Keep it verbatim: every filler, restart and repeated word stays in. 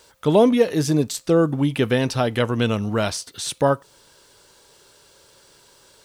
Colombia is in its third week of anti-government unrest, sparked